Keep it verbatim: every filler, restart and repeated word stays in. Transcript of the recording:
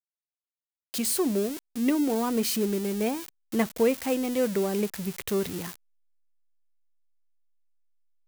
Kisumu nĩ ũmwe wa mĩciĩ mĩnene na kũĩkaine nĩ ũndũ wa Lake Victoria.